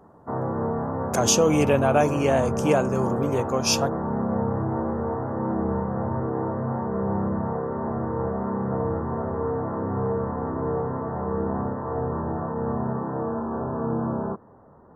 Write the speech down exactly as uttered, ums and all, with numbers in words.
Khaxoggiren haragia ekialde hurbileko Shak